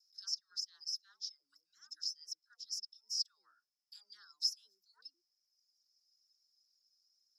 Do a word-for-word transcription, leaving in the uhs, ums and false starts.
customer satisfaction with mattresses purchased in-store. And now save forty